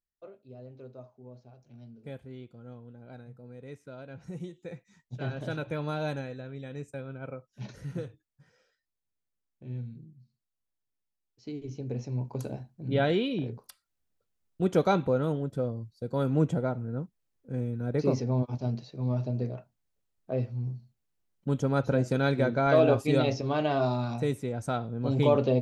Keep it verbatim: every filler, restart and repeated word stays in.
y adentro toda jugosa, tremendo. Qué rico, ¿no? Una gana de comer eso, ahora me dijiste. Ya, ya no tengo más ganas de la milanesa con arroz. Em, sí, siempre hacemos cosas Y en ahí, Areco. mucho campo, ¿no? Mucho, se come mucha carne, ¿no? En Sí, Areco, se come bastante, se come bastante carne. Ahí es, mm, mucho más o sea, tradicional que y acá en todos la los fines de ciudad. semana Sí, sí, asado, me un imagino. corte de